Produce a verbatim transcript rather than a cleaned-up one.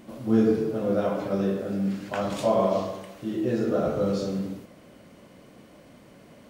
with and without Kelly, and by far he is a better person